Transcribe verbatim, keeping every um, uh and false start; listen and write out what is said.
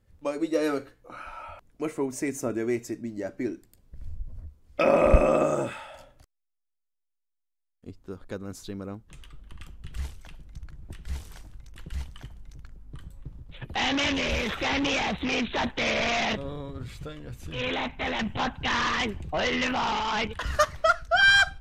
Majd mindjárt jövök. Most fogunk szétszarni a vécét mindjárt, pill. Itt a kedvenc streamerem. Emelészken ilyes visszatér! Ó, Isten, élettelen patkány! Hol vagy?